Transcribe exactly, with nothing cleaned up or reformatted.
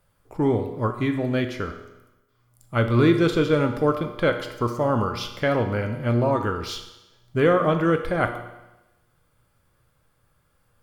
cruel, or evil nature. I believe this is an important text for farmers, cattlemen, and loggers. They are under attack